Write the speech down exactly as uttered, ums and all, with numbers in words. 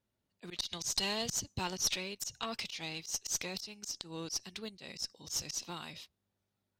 Original stairs, balustrades, architraves, skirtings, doors and windows also survive.